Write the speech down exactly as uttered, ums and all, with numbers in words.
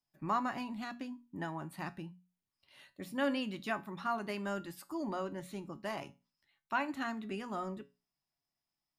If mama ain't happy, no one's happy. There's no need to jump from holiday mode to school mode in a single day. Find time to be alone to